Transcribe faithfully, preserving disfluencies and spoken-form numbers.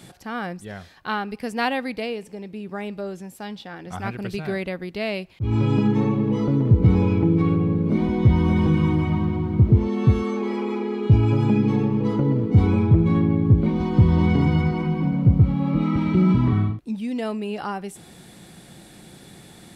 times. Yeah. Um, because not every day is going to be rainbows and sunshine. It's one hundred percent not going to be great every day. You know me, obviously.